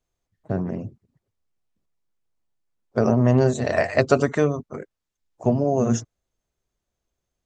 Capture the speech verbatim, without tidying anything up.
também. Pelo menos é, é tudo que eu, como eu,